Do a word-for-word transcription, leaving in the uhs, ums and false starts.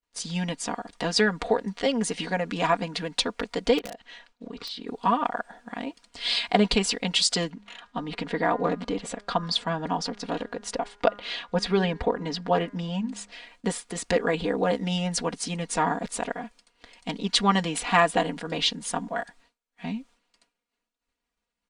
units are. Those are important things if you're going to be having to interpret the data, which you are, right? And in case you're interested, um, you can figure out where the data set comes from and all sorts of other good stuff. But what's really important is what it means, this, this bit right here, what it means, what its units are, et cetera. And each one of these has that information somewhere, right?